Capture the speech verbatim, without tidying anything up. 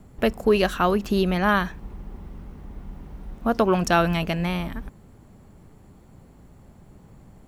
ไปคุยกับเขาอีกทีไหมล่ะว่าตกลงจะเอายังไงกันแน่